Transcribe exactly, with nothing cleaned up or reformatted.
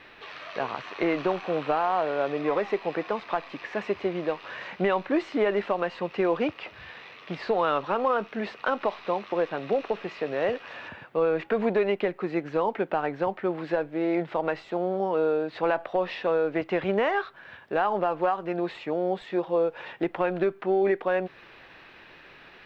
la race. Et donc on va euh, améliorer ses compétences pratiques, ça c'est évident. Mais en plus, il y a des formations théoriques qui sont un, vraiment un plus important pour être un bon professionnel. Euh, je peux vous donner quelques exemples. Par exemple, vous avez une formation euh, sur l'approche euh, vétérinaire. Là, on va avoir des notions sur euh, les problèmes de peau, les problèmes